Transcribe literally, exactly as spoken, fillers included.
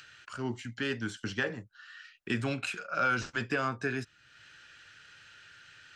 préoccupé de ce que je gagne. Et donc, euh, je m'étais intéressé